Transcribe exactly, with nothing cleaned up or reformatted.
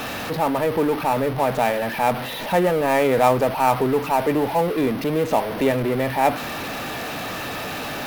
ทำให้คุณลูกค้าไม่พอใจนะครับถ้ายังไงเราจะพาคุณลูกค้าไปดูห้องอื่นที่มีสองเตียงดีไหมครับ